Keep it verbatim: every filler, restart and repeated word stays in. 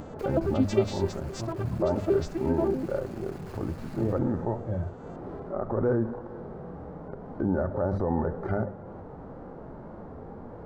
manifest in politics and before. I could in your question,